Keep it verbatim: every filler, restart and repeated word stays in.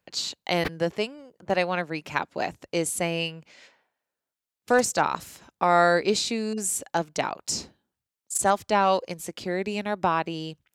much. And the thing that I want to recap with is saying, first off, our issues of doubt, self-doubt, insecurity in our body,